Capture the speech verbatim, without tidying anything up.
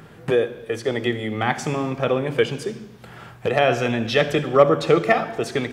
that is going to give you maximum pedaling efficiency. It has an injected rubber toe cap that's going to